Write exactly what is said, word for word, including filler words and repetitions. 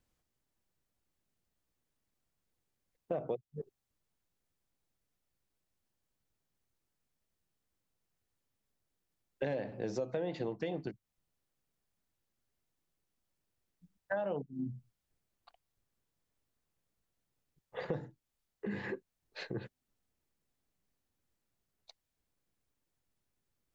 Tá, pode ser. É, exatamente, não tem outro. Cara,